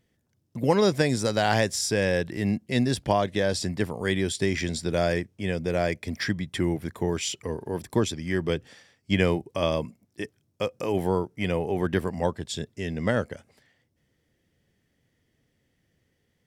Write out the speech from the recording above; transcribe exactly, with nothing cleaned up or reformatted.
One of the things that I had said in, in this podcast and different radio stations that I, you know, that I contribute to over the course or, or over the course of the year, but, you know, um, it, uh, over, you know, over different markets in, in America.